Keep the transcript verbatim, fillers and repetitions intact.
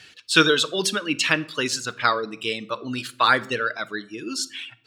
So there's ultimately ten places of power in the game, but only five that are ever used.